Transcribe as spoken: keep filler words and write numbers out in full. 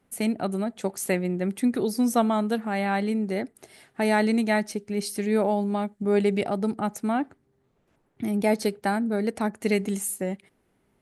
Senin adına çok sevindim. Çünkü uzun zamandır hayalindi. Hayalini gerçekleştiriyor olmak, böyle bir adım atmak e, gerçekten böyle takdir edilisi.